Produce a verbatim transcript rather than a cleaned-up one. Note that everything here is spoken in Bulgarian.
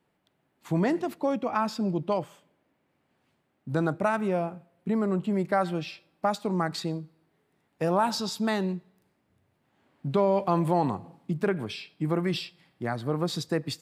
В момента, в който аз съм готов да направя, примерно ти ми казваш, пастор Максим, ела с мен до Амвона и тръгваш и вървиш. И аз върва с теб и